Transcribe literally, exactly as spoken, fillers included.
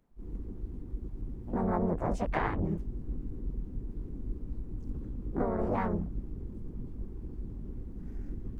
น้องรับหยุดราชการรู้หรือยัง